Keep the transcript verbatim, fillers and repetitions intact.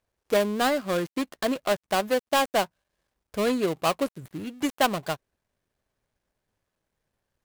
केन्नाय हळसीक आनी अस्ताव्यस्त आसा, थंय येवपाकूच वीट दिसता म्हाका.